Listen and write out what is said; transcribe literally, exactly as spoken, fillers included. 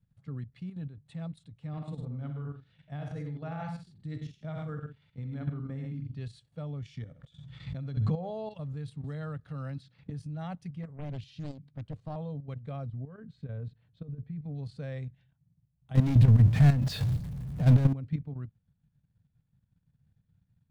After repeated attempts to counsel the member, as a last-ditch effort, a member may be disfellowshipped. And the goal of this rare occurrence is not to get rid of sheep, but to follow what God's word says, so that people will say, I need to repent. And then when people repent,